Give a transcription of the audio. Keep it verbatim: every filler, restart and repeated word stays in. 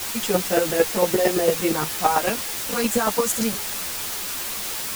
niciun fel de probleme din afară. Troița apostrii.